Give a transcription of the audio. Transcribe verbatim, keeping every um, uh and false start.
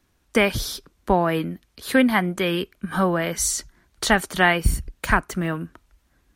dull, boen, llwynhendy, mhowys, trefdraeth, cadmiwm.